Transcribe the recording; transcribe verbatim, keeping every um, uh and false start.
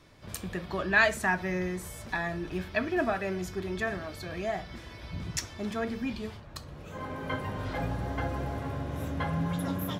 they've got nice service, and if everything about them is good in general. So yeah, enjoy the video.